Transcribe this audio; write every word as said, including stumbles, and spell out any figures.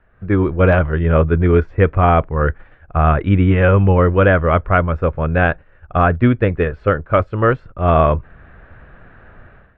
do whatever, you know, the newest hip hop or uh, E D M or whatever. I pride myself on that. Uh, I do think that certain customers, uh,